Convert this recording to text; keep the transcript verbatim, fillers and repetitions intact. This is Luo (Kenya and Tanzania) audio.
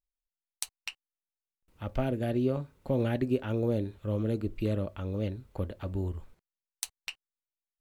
Apar gariyo kong'ad gi ang'wen romre gi piero ang'wen kod aboro.